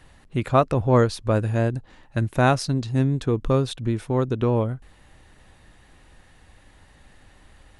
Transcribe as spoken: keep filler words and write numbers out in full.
He caught the horse by the head and fastened him to a post before the door.